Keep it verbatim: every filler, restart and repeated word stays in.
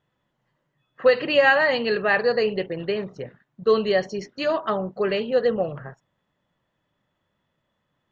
Fue criada en el barrio de Independencia, donde asistió a un colegio de monjas.